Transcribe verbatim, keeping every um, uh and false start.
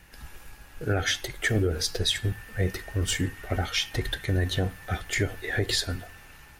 L'architecture de la station a été conçue par l'architecte canadien Arthur Erickson.